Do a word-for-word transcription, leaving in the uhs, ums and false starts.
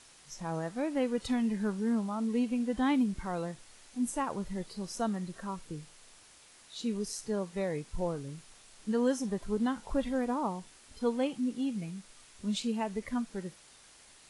However, they returned to her room on leaving the dining-parlour, and sat with her till summoned to coffee. She was still very poorly, and Elizabeth would not quit her at all till late in the evening, when she had the comfort of